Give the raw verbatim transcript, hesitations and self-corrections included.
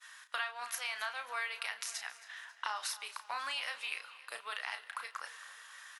But I won't say another word against him. I'll speak only of you, Goodwood added quickly.